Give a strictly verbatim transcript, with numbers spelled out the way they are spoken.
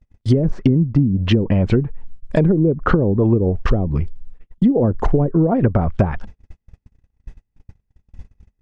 "Yes, indeed," Jo answered, and her lip curled a little proudly. "You are quite right about that."